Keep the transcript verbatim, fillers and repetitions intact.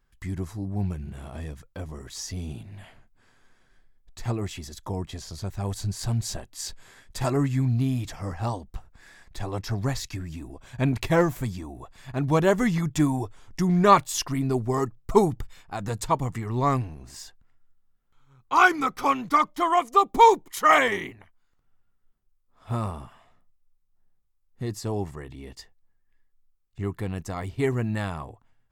beautiful woman I have ever seen. Tell her she's as gorgeous as a thousand sunsets. Tell her you need her help. Tell her to rescue you and care for you. And whatever you do, do not scream the word poop at the top of your lungs. I'm the conductor of the poop train! Huh. It's over, idiot. You're gonna die here and now,